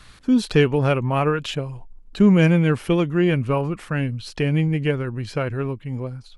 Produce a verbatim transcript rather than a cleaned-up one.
Sue's table had a moderate show. Two men in their filigree and velvet frames standing together beside her looking glass.